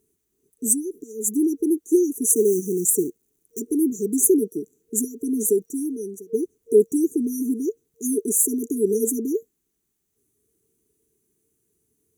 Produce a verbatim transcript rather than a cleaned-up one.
যোৱা পাঁচদিন আপুনি কিয় অফিচলৈ অহা নাছিল? আপুনি ভাবিছে নেকি যে আপুনি যেতিয়াই মন যাব তেতিয়াই সোমাই আহিব আৰু ইচ্ছামতে ওলাই যাব?